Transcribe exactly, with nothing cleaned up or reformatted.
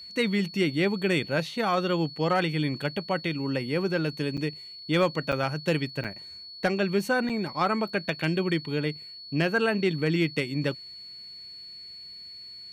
வீழ்த்திய ஏவுகணை ரஷ்ய ஆதரவு போராளிகளின் கட்டுப்பாட்டில் உள்ள ஏவுதளத்திலிருந்து ஏவப்பட்டதாக தெரிவித்தன. தங்கள் விசாரணையின் ஆரம்பகட்ட கண்டுபிடிப்புகளை நெதர்லாந்தில் வெளியிட்ட இந்த